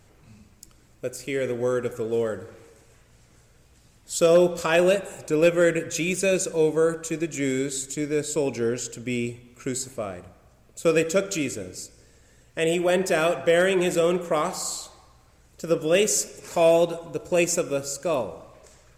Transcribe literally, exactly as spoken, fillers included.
Let's hear the word of the Lord. So Pilate delivered Jesus over to the Jews, to the soldiers, to be crucified. So they took Jesus, and he went out bearing his own cross to the place called the place of the skull,